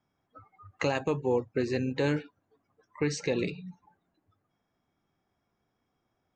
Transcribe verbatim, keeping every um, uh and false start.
Clapperboard presenter Chris Kelly.